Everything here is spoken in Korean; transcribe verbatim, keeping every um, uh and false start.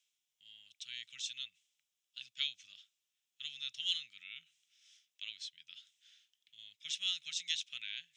어, 저희 걸씨는 아직도 배가 고프다. 여러분들의 더 많은 글을 바라고 있습니다. 어, 걸씨만 걸신 게시판에